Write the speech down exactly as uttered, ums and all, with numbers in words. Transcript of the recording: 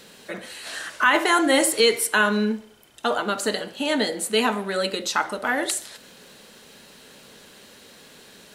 I found this, it's, um, oh, I'm upside down, Hammond's. They have really good chocolate bars.